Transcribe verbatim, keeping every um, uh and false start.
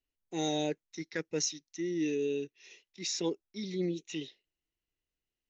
à tes capacités euh, qui sont illimitées.